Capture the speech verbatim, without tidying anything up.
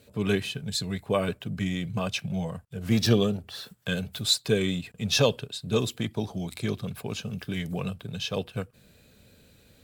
population is required to be much more vigilant and to stay in shelters. Those people who were killed, unfortunately, were not in a shelter.